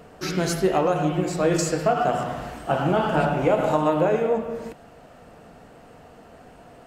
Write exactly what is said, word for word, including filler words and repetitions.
Аллах един в своих сифатах, однако я полагаю,